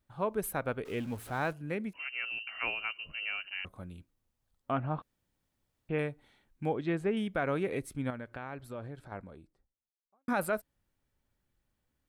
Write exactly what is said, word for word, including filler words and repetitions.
ها به سبب علم و فضل نمی کنیم. آنها که معجزه‌ای برای اطمینان قلب ظاهر فرمایید. حضرت